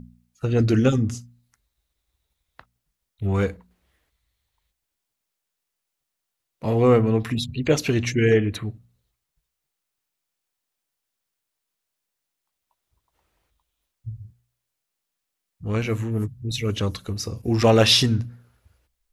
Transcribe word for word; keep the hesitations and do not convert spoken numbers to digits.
Ça vient de l'Inde. Ouais. En vrai, ouais, moi non plus, ils sont hyper spirituels et tout. Ouais, j'avoue, moi non plus, j'aurais dit un truc comme ça. Ou genre la Chine.